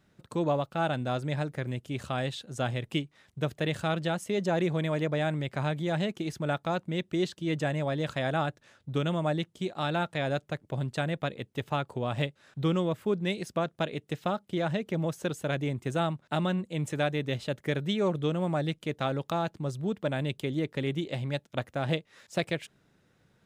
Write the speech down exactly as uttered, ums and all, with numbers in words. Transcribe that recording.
को बावकार अंदाज में हल करने की ख्वाहिश जाहिर की। दफ्तर खारजा से जारी होने वाले बयान में कहा गया है कि इस मुलाकात में पेश किए जाने वाले ख्यालात दोनों ममालिक की आला क़यादत तक पहुँचाने पर इत्तेफाक हुआ है। दोनों वफूद ने इस बात पर इत्तेफाक किया है कि मौसर सरहदी इंतज़ाम, अमन, इंसदाद दहशतगर्दी और दोनों ममालिक के ताल्लुकात मजबूत बनाने के लिए कलीदी अहमियत रखता है। सेक्रेटरी